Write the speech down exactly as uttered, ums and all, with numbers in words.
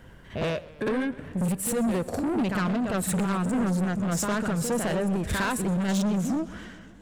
Euh, eux, victimes de coups, mais quand même, quand tu grandis dans une atmosphère comme ça, ça laisse des traces. Et imaginez-vous